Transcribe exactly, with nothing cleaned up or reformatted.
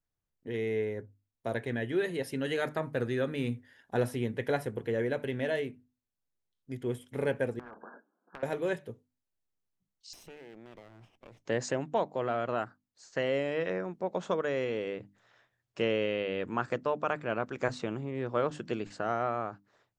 eh, para que me ayudes y así no llegar tan perdido a mi, a la siguiente clase, porque ya vi la primera y, y estuve re perdido. Ah, bueno. ¿Sabes algo de esto? Sí, mira, este, sé un poco, la verdad. Sé un poco sobre que más que todo para crear aplicaciones y videojuegos se utiliza